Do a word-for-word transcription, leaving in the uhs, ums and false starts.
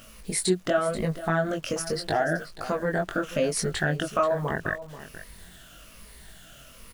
He stooped down and fondly kissed his daughter, covered up her face, and turned to follow Margaret.